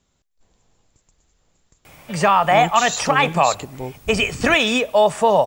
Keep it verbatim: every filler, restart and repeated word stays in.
Are there on a tripod? Is it three or four?